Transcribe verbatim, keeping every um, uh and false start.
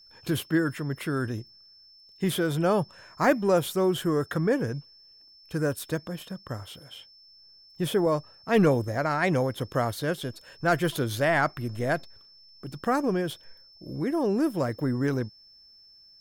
to spiritual maturity. He says, no, I bless those who are committed to that step-by-step process. You say, well, I know that. I know it's a process. It's not just a zap you get. But the problem is, we don't live like we really